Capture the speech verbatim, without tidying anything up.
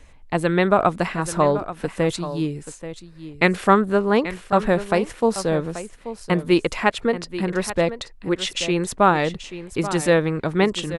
as a member of the household for thirty years, and from the length of her faithful service and the attachment and respect which she inspired, is deserving of mention.